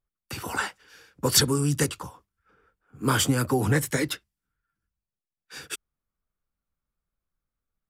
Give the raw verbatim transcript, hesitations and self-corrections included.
Ty vole, potřebuju jí teďko. Máš nějakou hned teď?